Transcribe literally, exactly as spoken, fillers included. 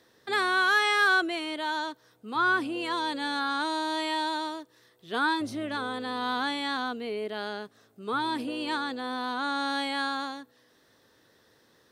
आया मेरा माहियाना आया, रांझड़ाना आया मेरा माहियाना आया।